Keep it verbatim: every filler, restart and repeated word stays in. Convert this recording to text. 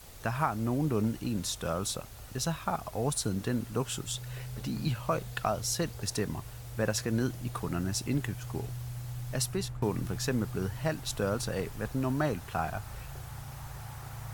der har nogenlunde ens størrelser, ja, så har årstiden den luksus, at de i høj grad selv bestemmer, hvad der skal ned i kundernes indkøbskurv. Er spidskålen for eksempel blevet halv størrelse af, hvad den normalt plejer,